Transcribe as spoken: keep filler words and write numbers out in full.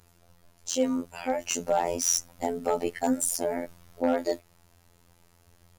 Jim Hurtubise and Bobby Unser were the